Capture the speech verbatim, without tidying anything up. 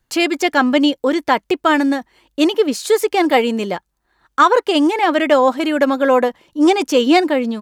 നിക്ഷേപിച്ച കമ്പനി ഒരു തട്ടിപ്പാണെന്ന് എനിക്ക് വിശ്വസിക്കാൻ കഴിയുന്നില്ല. അവർക്ക് എങ്ങനെ അവരുടെ ഓഹരി ഉടമകളോട് ഇങ്ങനെ ചെയ്യാൻ കഴിഞ്ഞു?